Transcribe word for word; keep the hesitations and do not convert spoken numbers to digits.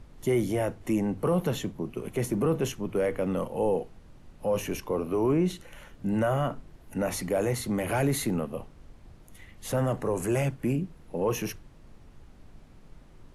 Και για την πρόταση που του, και στην πρόταση που του έκανε ο Όσιος Κορδούης να, να συγκαλέσει Μεγάλη Σύνοδο, σαν να προβλέπει ο Όσιος